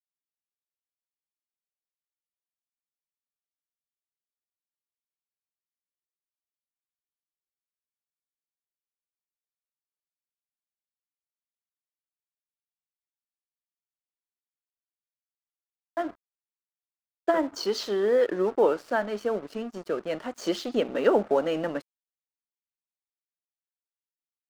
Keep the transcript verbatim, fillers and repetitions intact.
但但其实如果算那些五星级酒店，它其实也没有国内那么